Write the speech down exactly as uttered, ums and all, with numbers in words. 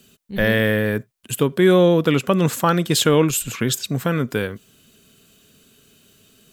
Mm-hmm. Ε, στο οποίο τέλος πάντων φάνηκε σε όλους τους χρήστες, μου φαίνεται